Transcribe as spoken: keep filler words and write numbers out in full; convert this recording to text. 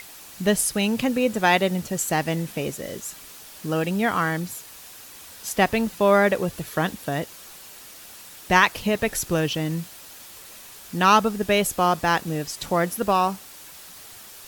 The swing can be divided into seven phases: loading your arms, stepping forward with the front foot, back hip explosion, knob of the baseball bat moves towards the ball,